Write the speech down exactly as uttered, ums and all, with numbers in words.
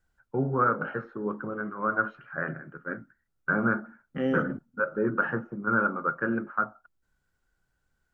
هو بحس هو كمان ان هو نفس الحالة، انت فاهم. انا امم. بقيت بحس ان انا لما بكلم حد